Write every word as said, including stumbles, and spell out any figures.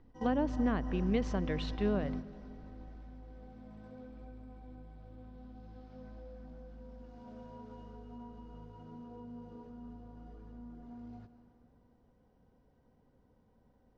Let us not be misunderstood.